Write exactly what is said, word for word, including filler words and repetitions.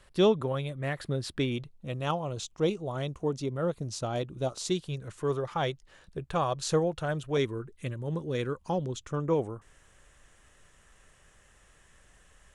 still going at maximum speed and now on a straight line towards the American side without seeking a further height, the Taube several times wavered and a moment later almost turned over.